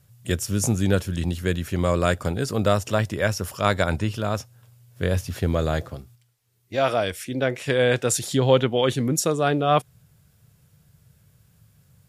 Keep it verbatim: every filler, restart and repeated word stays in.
Jetzt wissen Sie natürlich nicht, wer die Firma Lykon ist. Und da ist gleich die erste Frage an dich, Lars. Wer ist die Firma Lykon? Ja, Ralf, vielen Dank, dass ich hier heute bei euch in Münster sein darf.